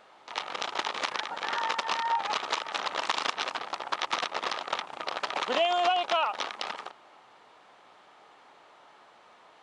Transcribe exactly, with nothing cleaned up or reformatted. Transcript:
船上誰か。